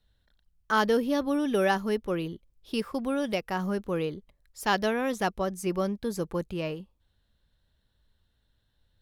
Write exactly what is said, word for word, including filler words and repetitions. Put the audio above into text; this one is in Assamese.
আদহীয়াবোৰো লৰা হৈ পৰিল শিশুবোৰো ডেকা হৈ পৰিল চাদৰৰ জাপত জীৱনটো জপতীয়াই